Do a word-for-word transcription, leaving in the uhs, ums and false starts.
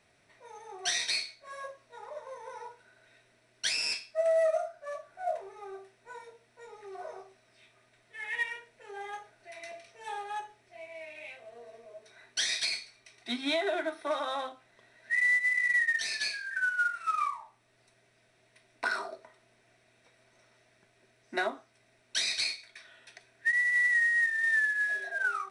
Beautiful. No?